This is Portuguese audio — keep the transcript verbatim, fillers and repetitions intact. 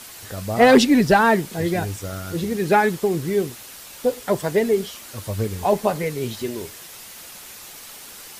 Acabar. É os grisalhos, tá ligado? Grisalhos. Os grisalhos que estão vivos. Alfavelês. Alfavelês. Alfavelês de novo.